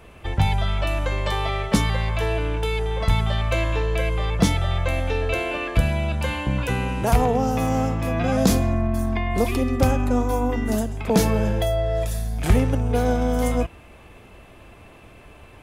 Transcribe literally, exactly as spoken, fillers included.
Now I'm a man, looking back on that boy, dreaming of